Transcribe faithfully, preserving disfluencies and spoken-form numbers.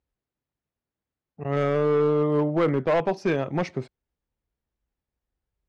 Heu, ouais, mais par rapport, tu sais, moi je peux f